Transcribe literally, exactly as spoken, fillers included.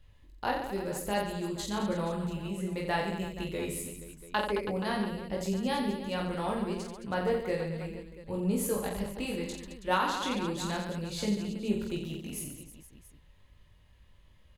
ਅਰਥਵਿਵਸਥਾ ਦੀ ਯੋਜਨਾ ਬਣਾਉਣ ਦੀ ਵੀ ਜ਼ਿੰਮੇਵਾਰੀ ਦਿੱਤੀ ਗਈ ਸੀ ਅਤੇ ਉਨ੍ਹਾਂ ਨੇ ਅਜਿਹੀਆਂ ਨੀਤੀਆਂ ਬਣਾਉਣ ਵਿੱਚ ਮਦਦ ਕਰਨ ਲਈ ਉੱਨੀ ਸੌ ਅਠੱਤੀ ਵਿੱਚ ਰਾਸ਼ਟਰੀ ਯੋਜਨਾ ਕਮਿਸ਼ਨ ਦੀ ਨਿਯੁਕਤੀ ਕੀਤੀ ਸੀ।